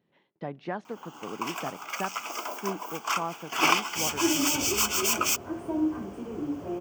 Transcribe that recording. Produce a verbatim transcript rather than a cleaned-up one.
digester facilities that accept, treat, or process wastewater.